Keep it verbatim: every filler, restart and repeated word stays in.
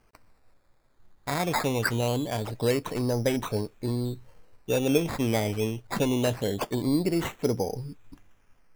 Addison was known as a great innovator in revolutionizing training methods in English football.